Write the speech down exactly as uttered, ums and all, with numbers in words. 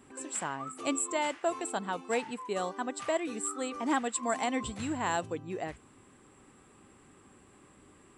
exercise. Instead, focus on how great you feel, how much better you sleep, and how much more energy you have when you exercise.